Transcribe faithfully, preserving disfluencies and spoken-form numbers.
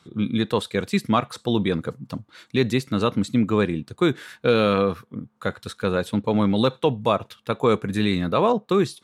литовский артист Маркс Полубенко. Там, лет десять назад мы с ним говорили. Такой, э, как это сказать, он, по-моему, лэптоп-бард такое определение давал. То есть